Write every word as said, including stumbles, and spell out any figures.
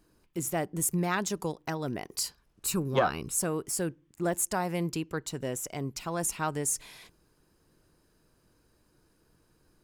is that this magical element to wine. Yeah. So so let's dive in deeper to this and tell us how this